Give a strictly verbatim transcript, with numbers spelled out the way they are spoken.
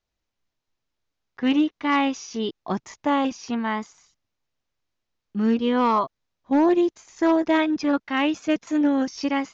繰り返しお伝えします。無料法律相談所開設のお知らせ